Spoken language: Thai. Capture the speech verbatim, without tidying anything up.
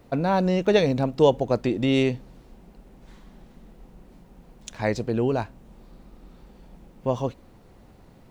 อันหน้านี้ก็ยังเห็นทำตัวปกติดีใครจะไปรู้ล่ะว่าเขา